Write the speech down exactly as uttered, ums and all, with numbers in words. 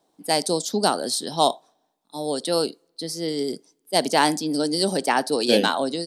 在做初稿的时候，我就就是在比较安静的时候，就是回家作业嘛，我就